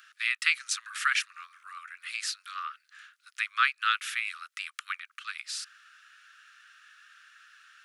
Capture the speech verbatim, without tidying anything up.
They had taken some refreshment on the road and hastened on, that they might not fail at the appointed place.